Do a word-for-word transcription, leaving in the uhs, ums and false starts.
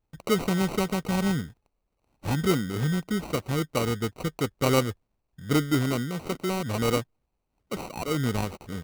को समस्याका कारण हाम्रो मेहनती सफाई पर्यवेक्षकको तलब वृद्धि हुन नसक्ला भनेर साह्रै निराश थिए।